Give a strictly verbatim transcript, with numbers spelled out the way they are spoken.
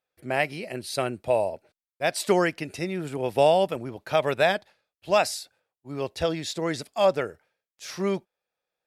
Maggie and son Paul. That story continues to evolve, and we will cover that. Plus, we will tell you stories of other true